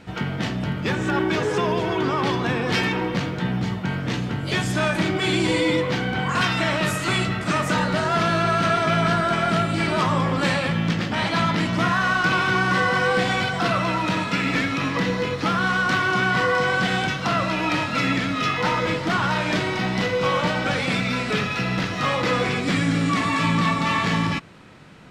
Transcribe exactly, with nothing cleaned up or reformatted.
Yes, I feel so lonely. It's hurting me. I can't sleep 'cause I love you only. And I'll be crying over you, crying over you. I'll be crying, oh baby, over you.